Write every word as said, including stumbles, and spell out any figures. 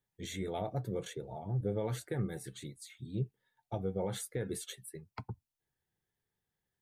Žila a tvořila ve Valašském Meziříčí a ve Valašské Bystřici.